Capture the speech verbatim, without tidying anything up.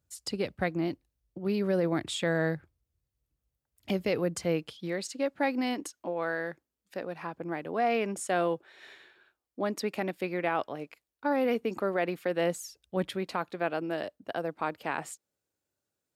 to get pregnant. We really weren't sure if it would take years to get pregnant or if it would happen right away. And so once we kind of figured out like, all right, I think we're ready for this, which we talked about on the, the other podcast,